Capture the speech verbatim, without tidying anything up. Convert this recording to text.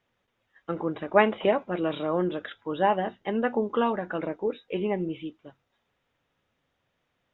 En conseqüència, per les raons exposades, hem de concloure que el recurs és inadmissible.